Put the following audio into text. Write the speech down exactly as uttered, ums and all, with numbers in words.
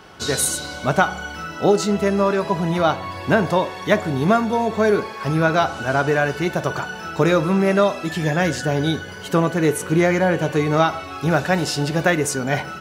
です。また王神天皇陵古墳にはなんと約にまんぼんを超える埴輪が並べられていたとか、これを文明の息がない時代に人の手で作り上げられたというのはにわかに信じがたいですよね。